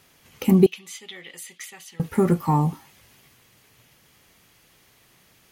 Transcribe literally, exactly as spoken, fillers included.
can be considered a successor protocol.